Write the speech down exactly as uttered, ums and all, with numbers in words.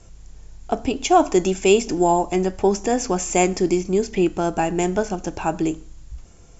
a picture of the defaced wall and the posters was sent to this newspaper by members of the public